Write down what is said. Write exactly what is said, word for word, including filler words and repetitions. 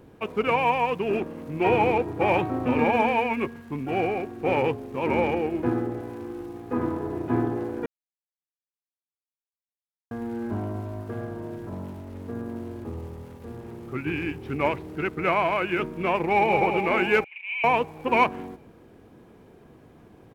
Отряду на похорон, на похорон. Клич наш скрепляет народное братство.